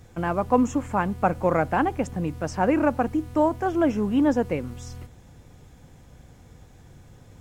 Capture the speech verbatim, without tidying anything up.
Anava com s'ho fan per córrer tant aquesta nit passada i repartir totes les joguines a temps.